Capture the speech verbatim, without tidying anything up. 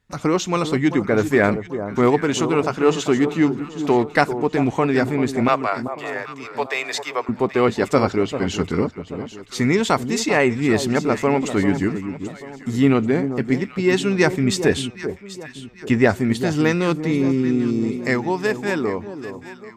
Θα χρεώσουμε όλα στο YouTube κατευθείαν. Που εγώ περισσότερο θα χρεώσω στο YouTube στο κάθε πότε μου χώνει διαφήμιση στη μάπα και πότε είναι skippable, πότε όχι. Αυτά θα χρεώσω περισσότερο. Συνήθως αυτές οι ideas σε μια πλατφόρμα όπως το YouTube γίνονται επειδή πιέζουν διαφημιστές. Και οι διαφημιστές λένε ότι εγώ δεν θέλω